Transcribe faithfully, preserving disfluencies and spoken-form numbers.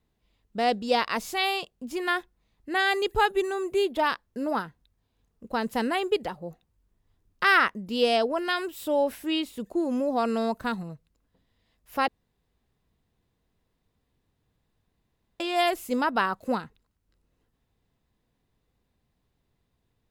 Baabi a ahyɛn gyina na nnipa binom di dwa no a nkwantanan bi da hɔ a deɛ wonam so firi sukuu mu hɔ no ka ho. Fa yɛ sima baako a